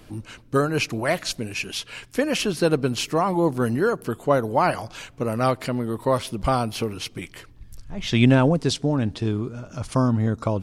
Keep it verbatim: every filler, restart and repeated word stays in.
burnished wax finishes, finishes that have been strong over in Europe for quite a while, but are now coming across the pond, so to speak. Actually, you know, I went this morning to a firm here called